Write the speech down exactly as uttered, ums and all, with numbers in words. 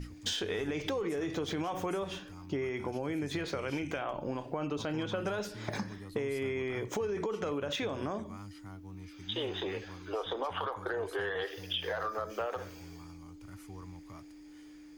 La historia de estos semáforos, que como bien decía se remita a unos cuantos años atrás, eh, fue de corta duración, ¿no? Sí, sí, los semáforos creo que llegaron a andar